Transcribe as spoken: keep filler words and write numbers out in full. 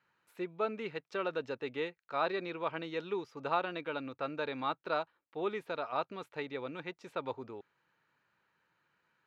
ಸಿಬ್ಬಂದಿ ಹೆಚ್ಚಳದ ಜತೆಗೆ ಕಾರ್ಯನಿರ್ವಹಣೆಯಲ್ಲೂ ಸುಧಾರಣೆಗಳನ್ನು ತಂದರೆ ಮಾತ್ರ ಪೊಲೀಸರ ಆತ್ಮಸ್ಥೈರ್ಯವನ್ನು ಹೆಚ್ಚಿಸಬಹುದು.